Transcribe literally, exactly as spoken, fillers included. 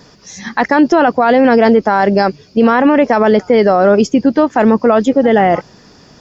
accanto alla quale una grande targa di marmo recava lettere d'oro: Istituto Farmacologico della R